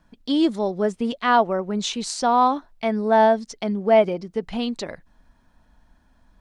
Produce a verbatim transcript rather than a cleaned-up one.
Evil was the hour when she saw and loved and wedded the painter.